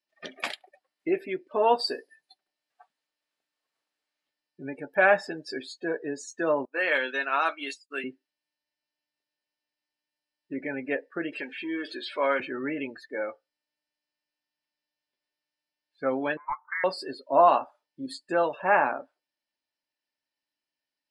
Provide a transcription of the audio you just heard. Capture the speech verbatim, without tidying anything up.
if you pulse it, and the capacitance are st- is still there, then obviously you're going to get pretty confused as far as your readings go. So when the pulse is off, you still have